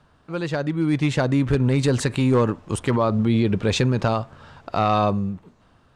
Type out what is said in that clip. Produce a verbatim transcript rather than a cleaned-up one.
पहले शादी भी हुई थी, शादी फिर नहीं चल सकी और उसके बाद भी ये डिप्रेशन में था।